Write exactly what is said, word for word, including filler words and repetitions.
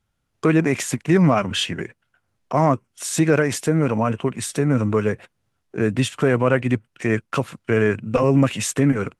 Böyle bir eksikliğim varmış gibi. Ama sigara istemiyorum, alkol istemiyorum, böyle e, diskoya bara gidip e, kaf, e, dağılmak istemiyorum.